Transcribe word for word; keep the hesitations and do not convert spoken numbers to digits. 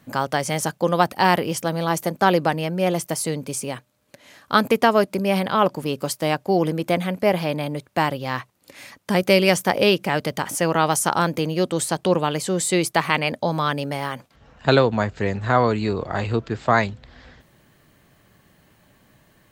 Kaltaisensa kun ovat ääri-islamilaisten talibanien mielestä syntisiä. Antti tavoitti miehen alkuviikosta ja kuuli, miten hän perheineen nyt pärjää. Taiteilijasta ei käytetä seuraavassa Antin jutussa turvallisuussyistä hänen omaa nimeään. Hello my friend, how are you? I hope you're fine.